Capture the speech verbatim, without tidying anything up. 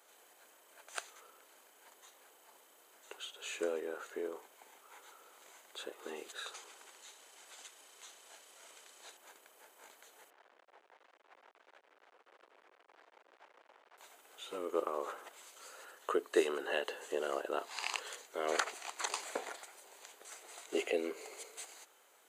just to show you a few techniques. So we've got our quick demon head, you know, like that. Now you can